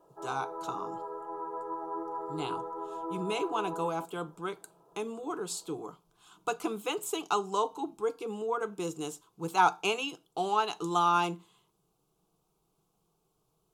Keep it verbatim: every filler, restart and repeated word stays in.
dot com. Now, you may want to go after a brick and mortar store, but convincing a local brick and mortar business without any online